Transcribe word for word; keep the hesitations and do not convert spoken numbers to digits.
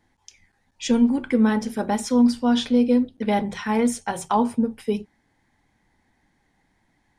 Schon gut gemeinte Verbesserungsvorschläge werden teils als aufmüpfig